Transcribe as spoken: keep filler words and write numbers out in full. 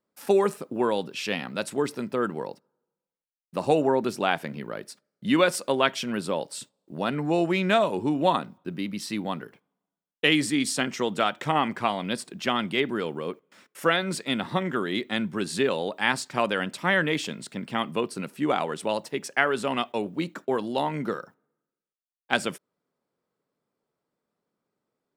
Fourth world sham. That's worse than third world. The whole world is laughing, he writes. U S election results. When will we know who won? The B B C wondered. A Z Central dot com columnist John Gabriel wrote, friends in Hungary and Brazil asked how their entire nations can count votes in a few hours while it takes Arizona a week or longer. As of